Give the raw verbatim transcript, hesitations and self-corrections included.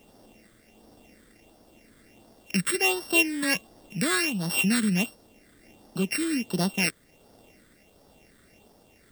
いちばん線のドアが閉まります。ご注意ください。